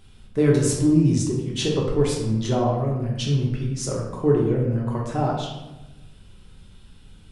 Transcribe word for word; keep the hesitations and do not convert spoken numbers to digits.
They are displeased if you chip a porcelain jar on their chimney-piece or a courtier in their cortege.